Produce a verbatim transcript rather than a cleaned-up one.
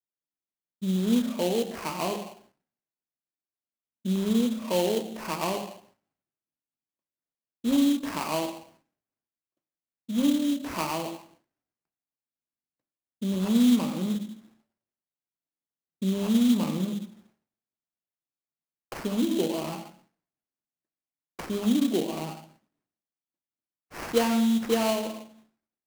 猕猴桃，猕猴桃，樱桃，樱桃，柠檬，柠檬，苹果，苹果，香蕉，